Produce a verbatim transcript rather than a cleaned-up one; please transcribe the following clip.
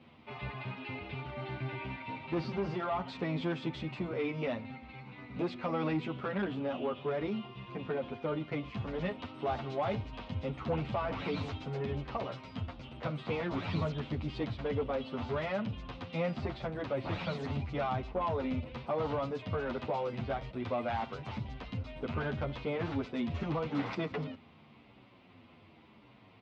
This is the Xerox Phaser sixty-two eighty N. This color laser printer is network ready, can print up to thirty pages per minute, black and white, and twenty-five pages per minute in color. Comes standard with two hundred fifty-six megabytes of RAM and six hundred by six hundred E P I quality. However, on this printer, the quality is actually above average. The printer comes standard with a two hundred fifty